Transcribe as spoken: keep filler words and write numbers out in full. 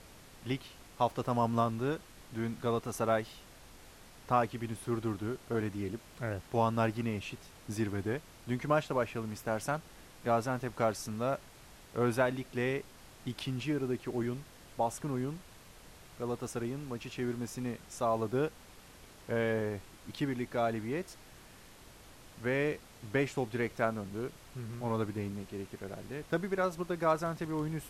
Lig hafta tamamlandı. Dün Galatasaray takibini sürdürdü. Öyle diyelim. Evet. Puanlar yine eşit zirvede. Dünkü maçla başlayalım istersen. Gaziantep karşısında özellikle ikinci yarıdaki oyun, baskın oyun Galatasaray'ın maçı çevirmesini sağladı. Ee, iki birlik galibiyet ve beş top direkten döndü. Hı hı. Ona da bir değinmek gerekir herhalde. Tabii biraz burada Gaziantep'i oyun üstü